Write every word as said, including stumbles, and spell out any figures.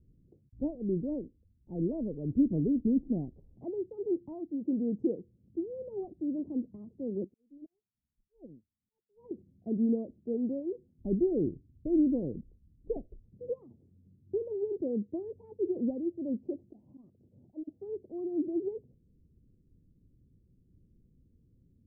That would be great. I love it when people leave me snacks. And there's something else you can do, too. Do you know what season comes after winter, Dino? Spring. That's right. And do you know what spring brings? I do. Baby birds. Chicks. Yes. In the winter, birds have to get ready for their chicks to hatch. And the first order of business